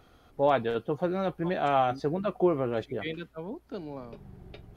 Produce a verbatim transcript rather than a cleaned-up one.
Pode, eu tô fazendo a, primeira, a segunda curva já aqui. Ó. Ainda tá voltando lá.